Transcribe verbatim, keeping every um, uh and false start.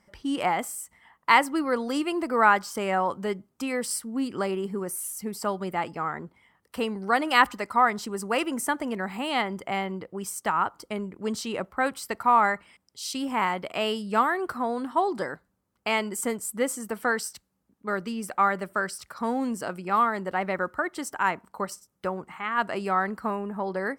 P S As we were leaving the garage sale, the dear sweet lady who was who sold me that yarn came running after the car, and she was waving something in her hand, and we stopped. And when she approached the car, she had a yarn cone holder. And since this is the first, or these are the first cones of yarn that I've ever purchased, I, of course, don't have a yarn cone holder.